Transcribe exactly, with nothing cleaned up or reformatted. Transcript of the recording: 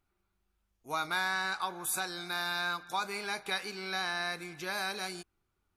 وما أرسلنا قبلك إلا رجالا